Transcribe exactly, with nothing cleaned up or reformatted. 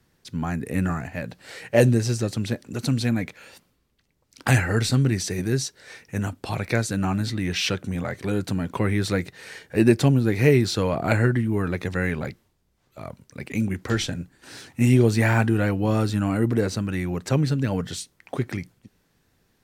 mind in our head. And this is that's what I'm saying. That's what I'm saying. Like, I heard somebody say this in a podcast, and honestly, it shook me like literally to my core. He was like, they told me, he was like, hey, so I heard you were like a very like um, like angry person, and he goes, yeah, dude, I was. You know, everybody that somebody would tell me something, I would just quickly